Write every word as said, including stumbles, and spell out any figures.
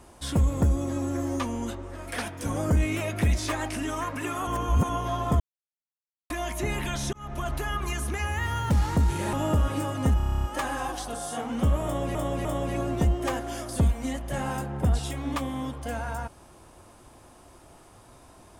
Которые кричат люблю, как тихо шепотом не смею. Я не так, что со мною не так, все не так, почему так?